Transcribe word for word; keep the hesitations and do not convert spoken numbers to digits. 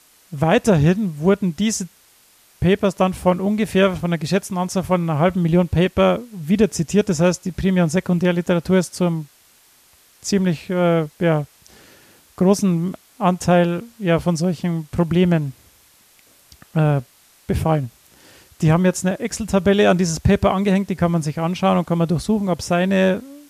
Weiterhin wurden diese Papers dann von ungefähr, von einer geschätzten Anzahl von einer halben Million Paper wieder zitiert. Das heißt, die Primär- und Sekundärliteratur ist zum ziemlich äh, ja, großen Anteil ja, von solchen Problemen äh, befallen. Die haben jetzt eine Excel-Tabelle an dieses Paper angehängt, die kann man sich anschauen und kann man durchsuchen, ob seine